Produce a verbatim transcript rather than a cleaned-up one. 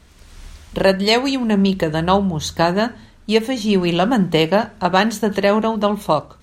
Ratlleu-hi una mica de nou moscada i afegiu-hi la mantega abans de treure-ho del foc.